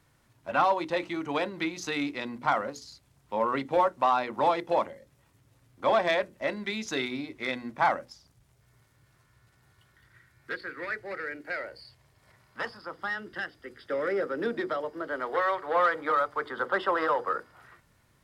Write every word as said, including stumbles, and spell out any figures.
And now we take you to N B C in Paris for a report by Roy Porter. Go ahead, N B C in Paris. This is Roy Porter in Paris. This is a fantastic story of a new development in a world war in Europe which is officially over.